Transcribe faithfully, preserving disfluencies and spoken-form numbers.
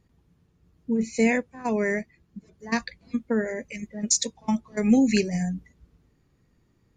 With their power, the Black Emperor intends to conquer Movieland.